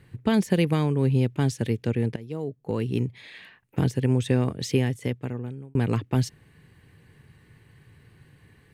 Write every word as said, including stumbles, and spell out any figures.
panssarivaunuihin ja panssaritorjuntajoukkoihin. Panssarimuseo sijaitsee Parolan Nummella.